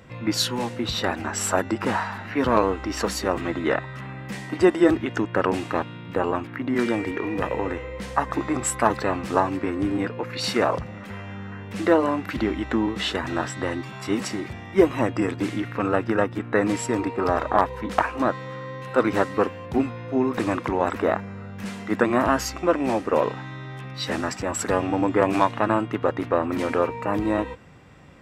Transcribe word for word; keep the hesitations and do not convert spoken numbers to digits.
disuapi Syahnas Sadiqah viral di sosial media. Kejadian itu terungkap dalam video yang diunggah oleh akun Instagram Lambe Nyinyir Official. Dalam video itu, Syahnas dan Cici yang hadir di event laki-laki tenis yang digelar Afi Ahmad terlihat berkumpul dengan keluarga. Di tengah asik berngobrol, Syahnas yang sedang memegang makanan tiba-tiba menyodorkannya